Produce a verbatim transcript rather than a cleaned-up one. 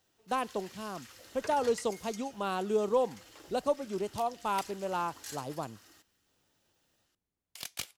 ด้านตรงข้ามพระเจ้าเลยส่งพายุมาเรือร่มแล้วเขาไปอยู่ในท้องปลาเป็นเวลาหลายวัน